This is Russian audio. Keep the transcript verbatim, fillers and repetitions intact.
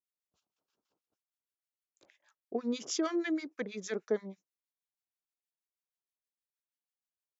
унесенными призраками